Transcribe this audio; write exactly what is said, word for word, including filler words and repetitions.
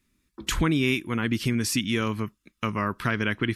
twenty-eight when I became the C E O of a, of our private equity